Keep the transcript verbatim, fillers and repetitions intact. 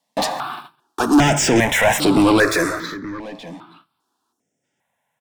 but not so interested in religion.